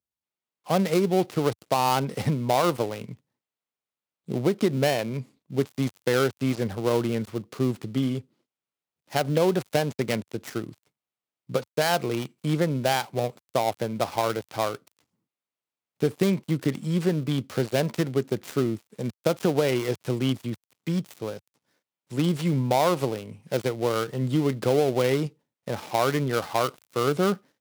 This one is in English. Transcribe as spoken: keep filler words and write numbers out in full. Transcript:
unable to respond and marveling. Wicked men, which these Pharisees and Herodians would prove to be, have no defense against the truth. But sadly, even that won't soften the hardest hearts. To think you could even be presented with the truth in such a way as to leave you speechless, leave you marveling, as it were, and you would go away and harden your heart further